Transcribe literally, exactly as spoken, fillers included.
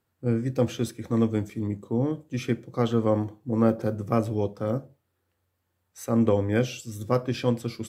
Witam wszystkich na nowym filmiku. Dzisiaj pokażę Wam monetę dwa złote Sandomierz z dwa tysiące szóstego